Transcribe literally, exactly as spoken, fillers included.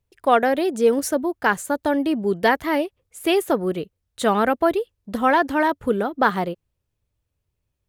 କଡ଼ରେ ଯେଉଁସବୁ କାଶତଣ୍ଡି ବୁଦା ଥାଏ, ସେ ସବୁରେ ଚଅଁର ପରି ଧଳା ଧଳା ଫୁଲ ବାହାରେ ।